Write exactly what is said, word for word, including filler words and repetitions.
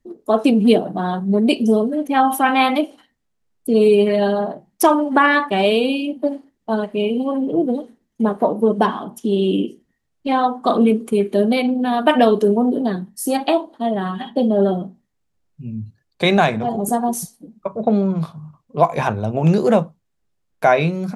có tìm hiểu mà muốn định hướng theo frontend ấy, thì ờ, trong ba cái ờ, cái ngôn ngữ đó mà cậu vừa bảo thì theo cậu thì, thì tớ nên ờ, bắt đầu từ ngôn ngữ nào, xê ét ét hay là hát tê em lờ Ừ. Cái này nó hay là cũng JavaScript? nó cũng không gọi hẳn là ngôn ngữ đâu. Cái